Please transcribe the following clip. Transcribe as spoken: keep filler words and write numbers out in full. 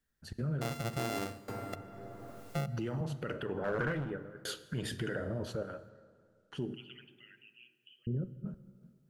Sí, la verdad, digamos, perturbadora y a la vez inspirada, o sea, su...